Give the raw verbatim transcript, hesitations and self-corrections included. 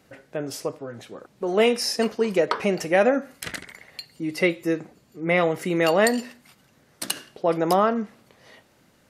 than the slip rings were. The links simply get pinned together. You take the male and female end, plug them on.